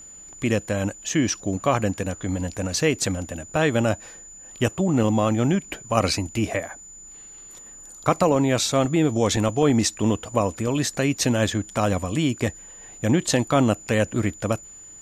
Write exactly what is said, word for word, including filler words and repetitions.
pidetään syyskuun kahdeskymmenesseitsemäs päivänä ja tunnelma on jo nyt varsin tiheä. Kataloniassa on viime vuosina voimistunut valtiollista itsenäisyyttä ajava liike ja nyt sen kannattajat yrittävät